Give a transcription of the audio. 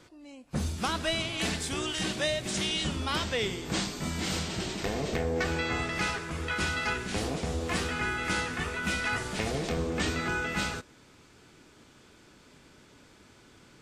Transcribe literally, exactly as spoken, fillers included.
My baby, true little baby, she's my baby.